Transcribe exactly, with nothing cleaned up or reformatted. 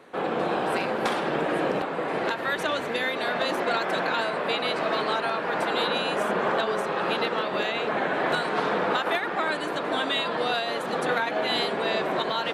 Safe. At first I was very nervous, but I took advantage of a lot of opportunities that was handed my way. Um, my favorite part of this deployment was interacting with a lot of